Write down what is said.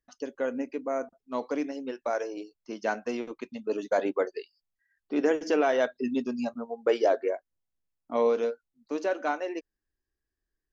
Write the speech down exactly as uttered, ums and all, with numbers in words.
Master करने के बाद नौकरी नहीं मिल पा रही थी, जानते ही हो कितनी बेरोजगारी बढ़ गई। तो इधर चला आया, फिल्मी दुनिया में मुंबई आ गया और दो चार गाने लिख